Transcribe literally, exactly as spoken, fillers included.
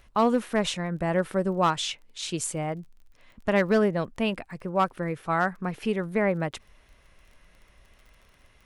"All the fresher and better for the wash," she said. "But I really don't think I could walk very far. My feet are very much